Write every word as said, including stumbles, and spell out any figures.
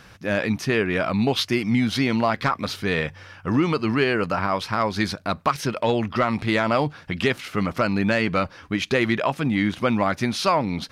uh, interior, a musty museum-like atmosphere. A room at the rear of the house houses a battered old grand piano, a gift from a friendly neighbour, which David often used when writing songs.